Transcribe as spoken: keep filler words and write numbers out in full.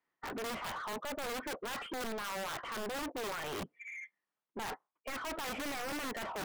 บริษัทเขาก็จะรู้สึกว่าทีมเราอ่ะทำได้ห่วยแบบแกเข้าใจใช่ไหมว่ามันกระทบ